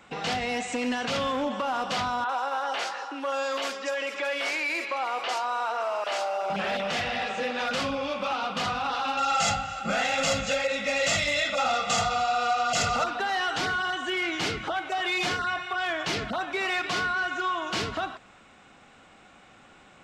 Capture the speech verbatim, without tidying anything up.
ऐसे न रो बाबा, मैं उजड़ गई बाबा, मैं ऐसे न रो बाबा, मैं उजड़ गई बाबा। हो गया गाजी हो दरिया पर, हो गिरे बाजू, हो